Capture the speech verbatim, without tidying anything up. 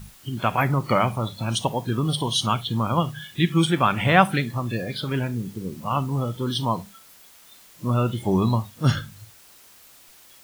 der er bare ikke noget at gøre, for han står og bliver ved med at stå og snakke til mig. Han var, lige pludselig var en herreflink ham der, ikke? Så ville han jo, ah, nu havde det var ligesom om, nu havde de fået mig.